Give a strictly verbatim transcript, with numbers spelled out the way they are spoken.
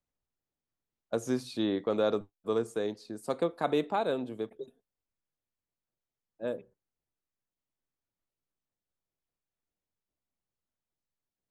Assisti quando eu era adolescente. Só que eu acabei parando de ver. porque- É,